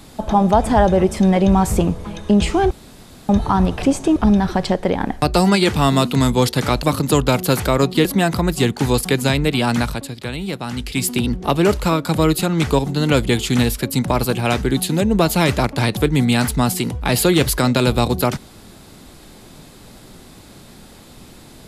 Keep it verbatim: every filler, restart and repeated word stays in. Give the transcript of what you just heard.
Ատոմված հարաբերությունների մասին, ինչու են Անի Քրիստին Աննա Խաչատրյանը։ Պատահում է, երբ համեմատում են ոչ թե կատվախնձոր դարձած կարոտ երծ միանգամից երկու ոսկե ձայների Աննա Խաչատրյանին եւ Անի Քրիստին։ Ավելորդ քաղաքավարության մի կողմ դնելով երգչուհիները սկսեցին պարզել հարաբերություններն ու բացահայտ արտահայտվել միմյանց մասին։ Այսօր, երբ սկանդալը վաղուց